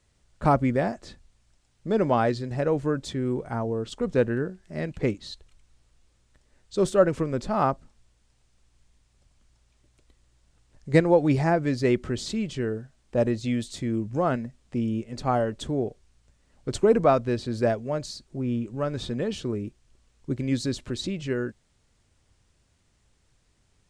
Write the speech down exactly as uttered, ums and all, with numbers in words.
Copy that, minimize, and head over to our script editor and paste. So starting from the top, again, what we have is a procedure that is used to run the entire tool. What's great about this is that once we run this initially, we can use this procedure